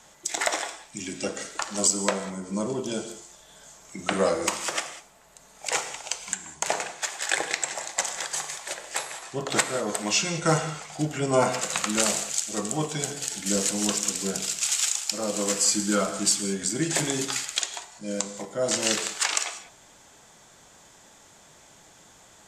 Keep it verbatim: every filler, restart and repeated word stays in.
или так называемый в народе гравер. Вот такая вот машинка куплена для работы, для того, чтобы радовать себя и своих зрителей, показывать